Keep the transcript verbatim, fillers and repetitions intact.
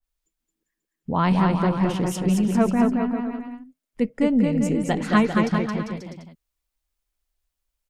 Why have blood pressure screening program? The good news is that hypertension